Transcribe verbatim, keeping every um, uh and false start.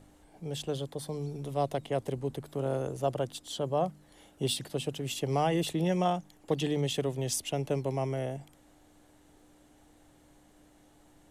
Myślę, że to są dwa takie atrybuty, które zabrać trzeba. Jeśli ktoś oczywiście ma, jeśli nie ma, podzielimy się również sprzętem, bo mamy